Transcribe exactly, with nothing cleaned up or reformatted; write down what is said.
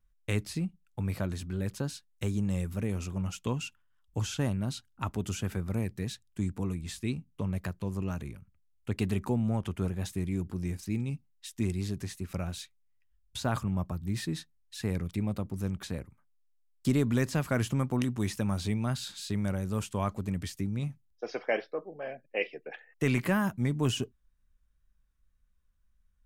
Έτσι, ο Μιχάλης Μπλέτσας έγινε ευρέως γνωστός ως ένας από τους εφευρέτες του υπολογιστή των εκατό δολαρίων. Το κεντρικό μότο του εργαστηρίου που διευθύνει στηρίζεται στη φράση «Ψάχνουμε απαντήσεις σε ερωτήματα που δεν ξέρουμε». Κύριε Μπλέτσα, ευχαριστούμε πολύ που είστε μαζί μας σήμερα εδώ στο Άκου την Επιστήμη. Σας ευχαριστώ που με έχετε. Τελικά, μήπως